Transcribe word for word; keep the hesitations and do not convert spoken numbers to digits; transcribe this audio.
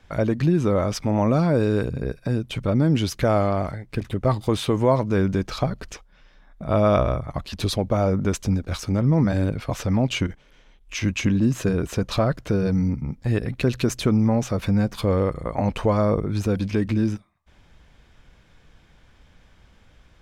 à l'église à ce moment-là, et, et tu vas même jusqu'à quelque part recevoir des, des tracts, euh, alors qui ne te sont pas destinés personnellement, mais forcément tu, tu, tu lis ces, ces tracts, et, et quel questionnement ça fait naître en toi vis-à-vis de l'église ?